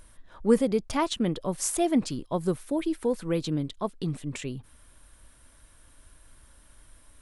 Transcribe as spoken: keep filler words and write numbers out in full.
with a detachment of seventy of the forty-fourth Regiment of Infantry.